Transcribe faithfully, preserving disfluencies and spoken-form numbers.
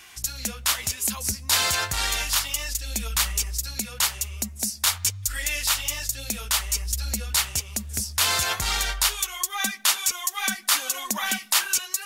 Do your praises, holy night. Christians, do your dance, do your dance. Christians, do your dance, do your dance.